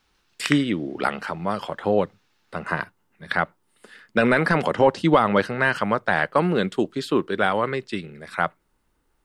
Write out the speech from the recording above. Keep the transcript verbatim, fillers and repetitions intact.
ที่อยู่หลังคำว่าขอโทษต่างหากนะครับดังนั้นคำขอโทษที่วางไว้ข้างหน้าคำว่าแต่ก็เหมือนถูกพิสูจน์ไปแล้วว่าไม่จริงนะครับ